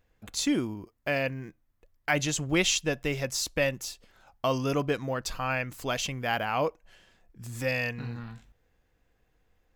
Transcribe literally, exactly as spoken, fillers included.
too. And I just wish that they had spent a little bit more time fleshing that out than mm-hmm.